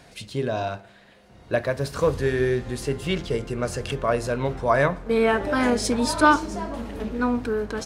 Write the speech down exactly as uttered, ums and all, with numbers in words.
Expliquer la, la catastrophe de, de cette ville qui a été massacrée par les Allemands pour rien. Mais après, c'est l'histoire. Maintenant, on peut pas